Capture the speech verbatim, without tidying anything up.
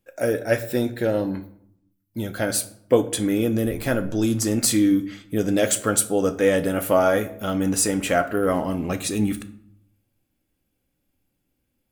I, I think, um, you know, kind of spoke to me, and then it kind of bleeds into, you know, the next principle that they identify um, in the same chapter on, like, and you've